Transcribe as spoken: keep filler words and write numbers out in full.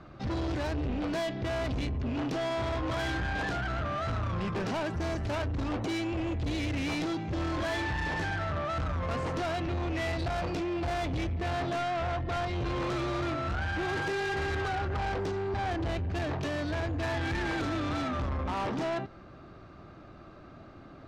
පුරන්නට හිත්නෝමයි නිදහස සතුටින් කිරි උතුරයි අස්වනු නෙලන්න හිතලෝබයි මුදිරිම වන්න නැකට ළඟයි ආව